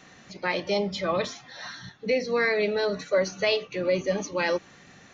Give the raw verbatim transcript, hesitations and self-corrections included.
By dentures, these were removed for safety reasons while